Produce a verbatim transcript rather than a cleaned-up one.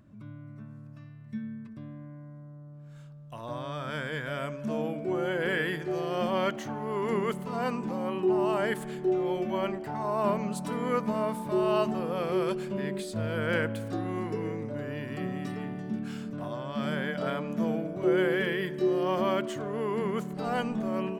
I am the way, the truth, and the life. No one comes to the Father except through me. I am the way, the truth, and the